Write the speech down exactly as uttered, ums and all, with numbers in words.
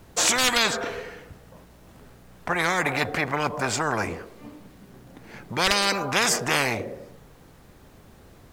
service. Pretty hard to get people up this early. But on this day,